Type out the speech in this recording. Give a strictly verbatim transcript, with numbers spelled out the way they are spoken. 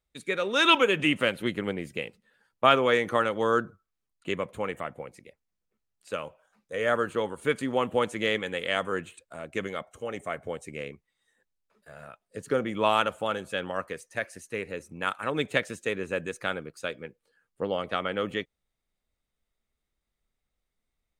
Just get a little bit of defense, we can win these games. By the way, Incarnate Word gave up twenty-five points a game. So they averaged over fifty-one points a game, and they averaged uh, giving up twenty-five points a game. Uh, it's going to be a lot of fun in San Marcos. Texas State has not – I don't think Texas State has had this kind of excitement for a long time. I know Jake